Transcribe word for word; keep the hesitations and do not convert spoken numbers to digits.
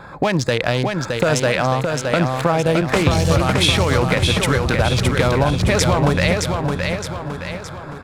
Wednesday A, Wednesday Thursday A, R, Thursday and R, Friday and B. But I'm sure you'll get the drift of that as we go along. Here's one with airs, one with airs, one with airs, one with